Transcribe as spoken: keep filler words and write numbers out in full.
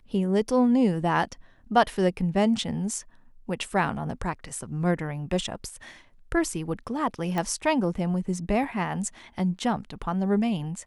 He little knew that, but for the conventions, which frown on the practice of murdering bishops, Percy would gladly have strangled him with his bare hands and jumped upon the remains.